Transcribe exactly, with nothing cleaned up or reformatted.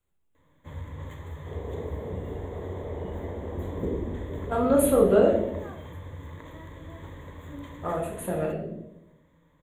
Ama nasıldı? Aa, çok severim.